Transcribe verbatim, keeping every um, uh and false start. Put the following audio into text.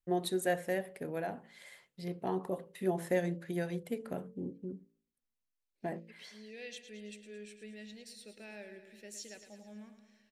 tellement de choses à faire que voilà, j'ai pas encore pu en faire une priorité, quoi. Mm, mm. Ouais. Et puis, ouais, je peux, je peux, je peux imaginer que ce soit pas euh, le plus facile à prendre en main.